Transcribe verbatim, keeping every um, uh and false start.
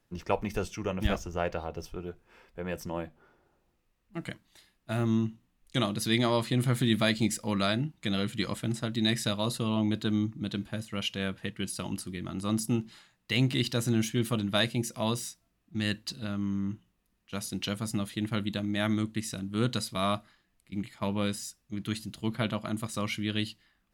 Und ich glaube nicht, dass Judah eine ja. feste Seite hat. Das würde wäre mir jetzt neu. Okay. Ähm, genau, deswegen aber auf jeden Fall für die Vikings O-Line, generell für die Offense halt die nächste Herausforderung mit dem, mit dem Pass-Rush der Patriots da umzugehen. Ansonsten denke ich, dass in dem Spiel vor den Vikings aus mit ähm, Justin Jefferson auf jeden Fall wieder mehr möglich sein wird. Das war gegen die Cowboys durch den Druck halt auch einfach sau schwierig.